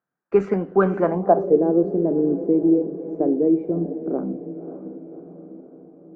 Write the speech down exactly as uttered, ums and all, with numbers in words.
que se encuentran encarcelados en la miniserie Salvation Run.